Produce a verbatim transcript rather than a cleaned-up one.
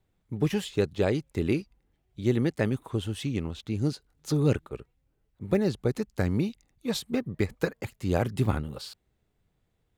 بہٕ چھس یتھ جایہ تیلی ییٚلہ مےٚ تمہ خصوصی یونیورسٹی ہنٛز ژٲر کٔر بنسبت تمہ یۄس مےٚ بہتر اختیار دوان ٲس۔